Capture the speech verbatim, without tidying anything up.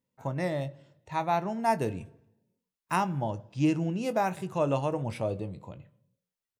کنه تورم نداریم، اما گرونی برخی کالاها رو مشاهده میکنیم.